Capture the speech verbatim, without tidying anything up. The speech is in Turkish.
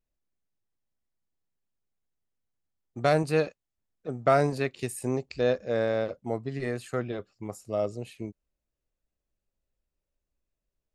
Bence bence kesinlikle e, mobilyaya şöyle yapılması lazım. Şimdi